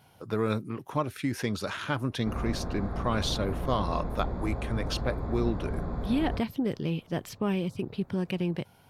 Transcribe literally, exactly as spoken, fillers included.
there are quite a few things that haven't increased in price so far that we can expect will do. Yeah, definitely. That's why I think people are getting a bit